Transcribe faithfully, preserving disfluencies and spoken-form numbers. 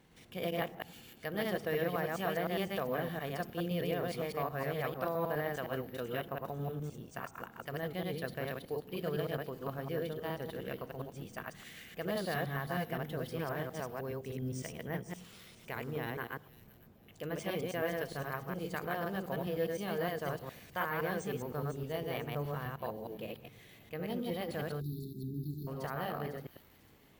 其實日咁咧就對咗位之後咧，呢一度咧係側邊呢度一路車過去咧，有多嘅咧就會做咗一個空字閘啦。咁咧跟住就繼續撥呢度咧就撥過去呢度中間就做咗一個空字閘。咁咧上下都係咁做之後咧就會變成咧咁樣啦。咁樣車完之後咧就上下空字閘啦。咁就拱起咗之後咧就大嗰陣時冇咁易咧舐到塊布嘅。咁跟住咧就到步驟咧我哋就。